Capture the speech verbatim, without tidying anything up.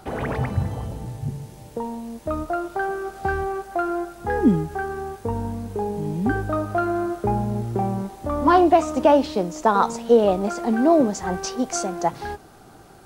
Hmm. My investigation starts here in this enormous antique centre.